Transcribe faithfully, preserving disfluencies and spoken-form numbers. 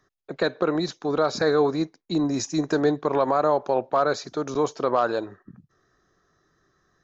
Aquest permís podrà ser gaudit indistintament per la mare o pel pare si tots dos treballen.